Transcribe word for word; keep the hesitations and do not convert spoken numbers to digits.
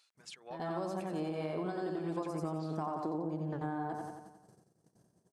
È una cosa che, una delle prime cose che ho notato in,